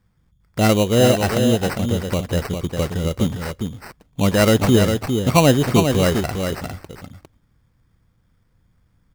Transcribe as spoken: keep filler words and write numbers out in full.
در واقع اصلا یه قسمت از پادکست بود خاطراتون ماجرا چیه؟ میخوام از این سورپرایز بحث بکنم.